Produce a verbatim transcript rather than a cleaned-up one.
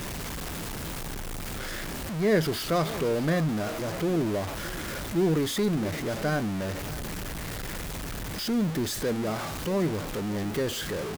Jeesus tahtoo mennä ja tulla juuri sinne ja tänne, syntisten ja toivottomien keskellä.